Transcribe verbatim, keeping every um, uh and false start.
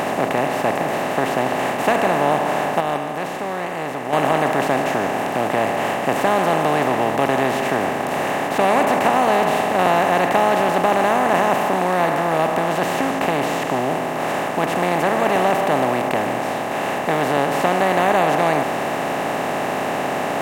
Okay, second, first thing. Second of all, um, this story is one hundred percent true, okay? It sounds unbelievable, but it is true. So I went to college, uh, at a college that was about an hour and a half from where I grew up. It was a suitcase school, which means everybody left on the weekends. It was a Sunday night, I was going